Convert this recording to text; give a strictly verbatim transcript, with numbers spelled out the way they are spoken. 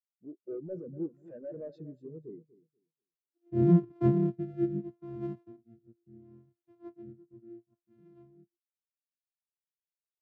Bu olmaz ama bu Fenerbahçe vizyonu değil.